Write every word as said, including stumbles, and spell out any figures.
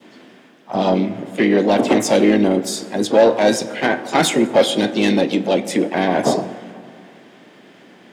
um, for your left-hand side of your notes, as well as a classroom question at the end that you'd like to ask.